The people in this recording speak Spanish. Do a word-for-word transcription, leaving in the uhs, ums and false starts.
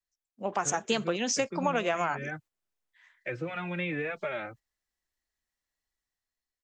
o Eso, pasatiempo, eso, yo no sé eso es cómo una lo buena llaman. idea. Eso es una buena idea para,